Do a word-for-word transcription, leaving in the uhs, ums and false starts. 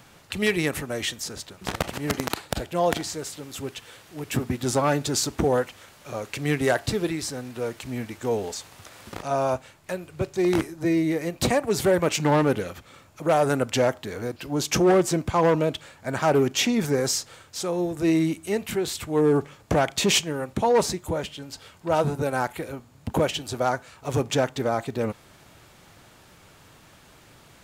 community information systems, and community technology systems, which, which would be designed to support uh, community activities and uh, community goals. Uh, and, but the, the intent was very much normative rather than objective. It was towards empowerment and how to achieve this, so the interests were practitioner and policy questions rather than ac- questions of, ac- of objective academic.